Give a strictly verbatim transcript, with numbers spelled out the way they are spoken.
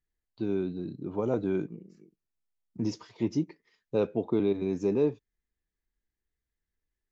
de, de- de- voilà, de, d'esprit critique euh, pour que les, les élèves